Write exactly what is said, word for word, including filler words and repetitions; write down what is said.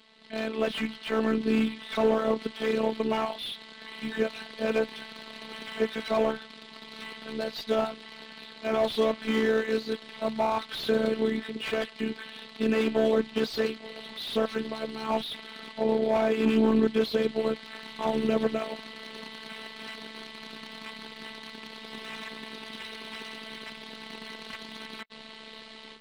and lets you determine the color of the tail of the mouse. You can edit, pick a color, and that's done. And also up here is a box uh, where you can check to enable or disable surfing by mouse. Although why anyone would disable it, I'll never know.